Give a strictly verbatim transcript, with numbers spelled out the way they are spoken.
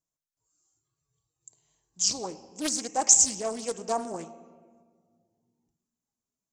джой вызови такси я уеду домой